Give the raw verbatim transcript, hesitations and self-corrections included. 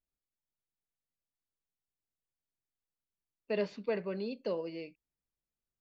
Pero es súper bonito, oye.